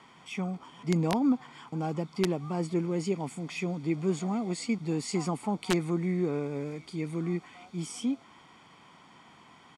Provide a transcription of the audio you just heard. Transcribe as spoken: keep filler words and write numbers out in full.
des normes. On a adapté la base de loisirs en fonction des besoins aussi de ces enfants qui évoluent, euh, qui évoluent ici.